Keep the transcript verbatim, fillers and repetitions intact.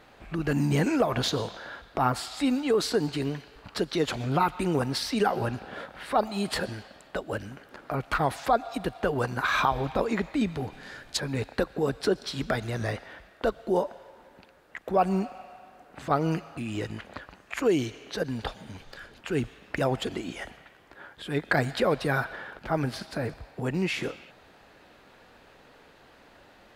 路德年老的时候，把新约圣经直接从拉丁文、希腊文翻译成德文，而他翻译的德文好到一个地步，成为德国这几百年来德国官方语言最正统、最标准的语言。所以改教家他们是在文学